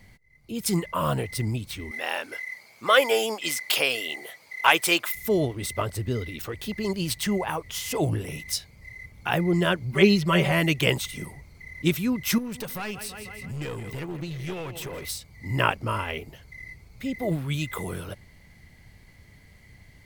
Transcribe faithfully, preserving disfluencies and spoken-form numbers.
It's an honor to meet you, ma'am. My name is Kane. I take full responsibility for keeping these two out so late. I will not raise my hand against you. If you choose to fight, know that it will be your choice, not mine. People recoil